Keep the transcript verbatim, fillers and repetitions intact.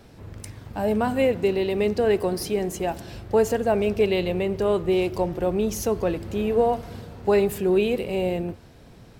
Además de, del elemento de conciencia, puede ser también que el elemento de compromiso colectivo puede influir en